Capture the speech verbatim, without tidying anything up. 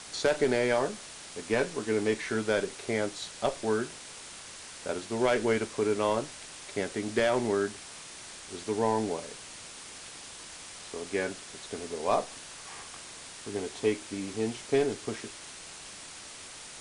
Second A arm, again, we're going to make sure that it cants upward. That is the right way to put it on. Canting downward is the wrong way. So again, it's going to go up. We're going to take the hinge pin and push it